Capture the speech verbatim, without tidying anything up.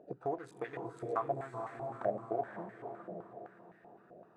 Der Todesfälle im Zusammenhang mit einem Ofen